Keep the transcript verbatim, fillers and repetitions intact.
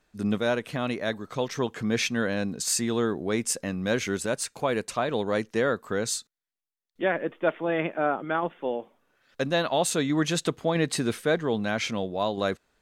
The Nevada County Agricultural Commissioner and Sealer Weights and Measures. That's quite a title right there, Chris. Yeah, it's definitely a mouthful. And then also, you were just appointed to the Federal National Wildlife